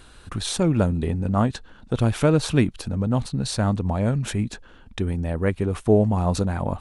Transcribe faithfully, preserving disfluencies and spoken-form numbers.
It was so lonely in the night that I fell asleep to the monotonous sound of my own feet doing their regular four miles an hour.